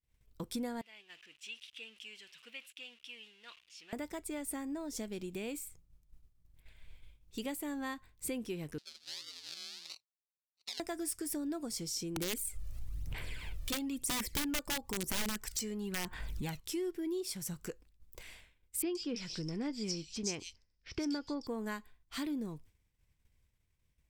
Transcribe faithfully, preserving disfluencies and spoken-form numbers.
沖縄大学地域研究所特別研究員の島田克也さんのおしゃべりです。比嘉さんはせんきゅうひゃく中城村のご出身です。県立普天間高校在学中には野球部に所属。せんきゅうひゃくななじゅういちねん、普天間高校が春の